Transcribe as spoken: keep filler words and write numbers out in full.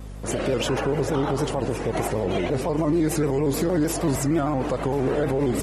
Pierwsze szkoły podstawowej, czwarte szkoły podstawowej. Reforma nie jest rewolucją, jest to zmianą, taką ewolucją.